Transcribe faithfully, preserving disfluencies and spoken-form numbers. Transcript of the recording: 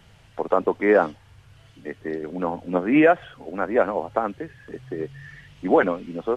por tanto quedan este, unos, unos días, o unos días no, bastantes, este, y bueno, y nosotros